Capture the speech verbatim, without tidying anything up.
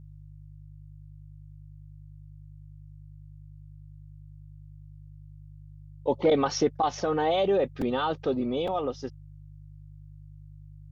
Ok, ma se passa un aereo è più in alto di me o allo stesso?